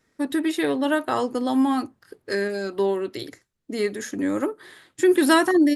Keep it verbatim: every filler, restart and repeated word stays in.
Kötü bir şey olarak algılamak, eee, doğru değil diye düşünüyorum. Çünkü zaten